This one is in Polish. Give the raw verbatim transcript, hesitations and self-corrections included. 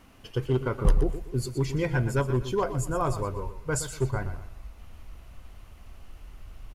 Jeszcze kilka kroków, z uśmiechem zawróciła i znalazła go, bez szukania.